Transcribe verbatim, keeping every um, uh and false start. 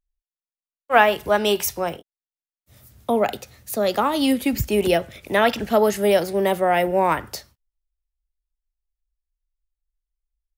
Alright, let me explain. Alright, so I got a YouTube studio, and now I can publish videos whenever I want.